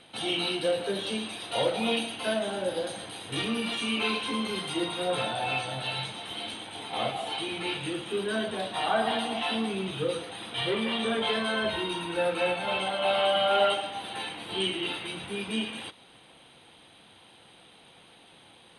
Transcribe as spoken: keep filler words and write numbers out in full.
চিরতটি অনেক তারা চিরে সূর্য ধরা আজকের জোছনাটা আর সুন্দর গঙ্গা জাদু লাগা পৃথিবী